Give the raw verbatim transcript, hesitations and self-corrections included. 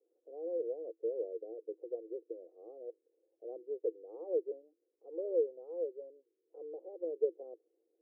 And I don't want to feel like that because I'm just being honest, and I'm just acknowledging, I'm really acknowledging I'm having a good time.